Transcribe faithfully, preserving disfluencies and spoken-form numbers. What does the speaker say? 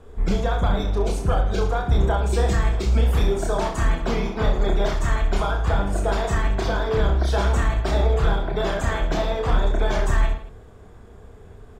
Me a buy two sprat, look at it and say me feel so weak, make me get mad top sky, shine up, shine, hey black girl, hey white girl.